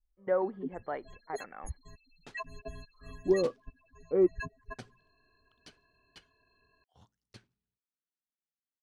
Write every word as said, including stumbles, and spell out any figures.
know he had, like, I don't know. Well, it...